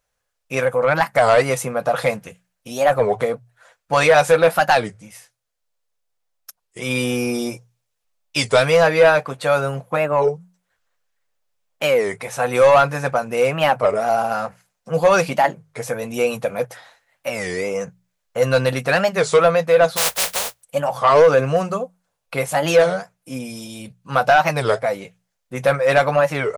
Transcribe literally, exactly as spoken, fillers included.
y recorrer las caballas y matar gente. Y era como que podía hacerle fatalities. Y, y también había escuchado de un juego eh, que salió antes de pandemia para un juego digital que se vendía en internet. Eh, en donde literalmente solamente eras un enojado del mundo que salía y mataba gente en la calle. Era como decir,